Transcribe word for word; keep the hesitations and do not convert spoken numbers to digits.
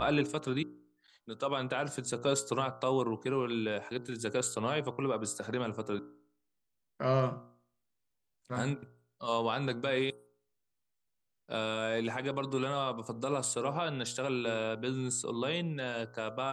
قال لي الفتره دي ان طبعا انت عارف الذكاء الاصطناعي اتطور وكده والحاجات الذكاء الاصطناعي فكله بقى بيستخدمها الفتره دي. اه، فاهم. عندك اه وعندك بقى ايه. آه الحاجه برضو اللي انا بفضلها الصراحه ان اشتغل بيزنس اونلاين، آه كبقى